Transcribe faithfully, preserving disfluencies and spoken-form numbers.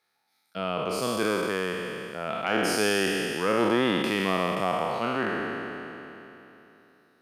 Uh, but some did okay. Uh, I'd say Rebel D came out on top one hundred